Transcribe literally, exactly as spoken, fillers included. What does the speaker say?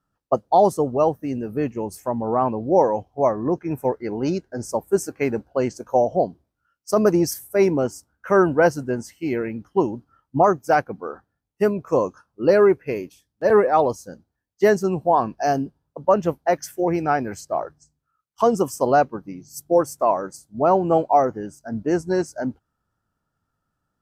but also wealthy individuals from around the world who are looking for elite and sophisticated place to call home. Some of these famous current residents here include Mark Zuckerberg, Tim Cook, Larry Page, Larry Ellison, Jensen Huang, and a bunch of ex forty-niners stars. Tons of celebrities, sports stars, well-known artists, and business and